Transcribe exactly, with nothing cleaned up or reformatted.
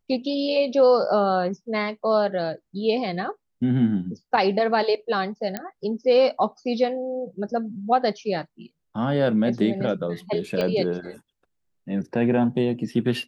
क्योंकि ये जो स्नैक और अ, ये है ना, हम्म हम्म, हम्म। स्पाइडर वाले प्लांट्स है ना, इनसे ऑक्सीजन मतलब बहुत अच्छी आती है। हाँ यार, मैं ऐसे देख मैंने रहा था सुना उस है, पे हेल्थ के शायद लिए अच्छे हैं। इंस्टाग्राम पे या किसी पे